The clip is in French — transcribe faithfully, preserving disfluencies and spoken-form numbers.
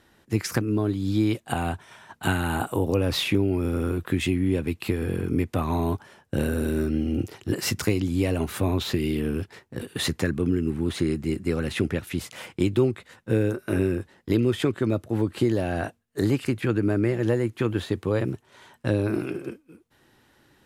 extrêmement lié à, à, aux relations euh, que j'ai eues avec euh, mes parents. Euh, c'est très lié à l'enfance et euh, cet album, le nouveau, c'est des, des relations père-fils. Et donc, euh, euh, l'émotion que m'a provoqué la, l'écriture de ma mère et la lecture de ses poèmes, euh,